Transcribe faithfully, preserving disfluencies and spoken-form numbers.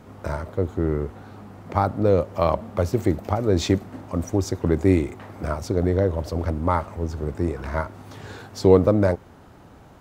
นะก็คือ Partner เอ่อ Pacific Partnership on Food Security นะซึ่งอันนี้ก็ให้ความสำคัญมาก Food Security นะฮะส่วนตำแหน่ง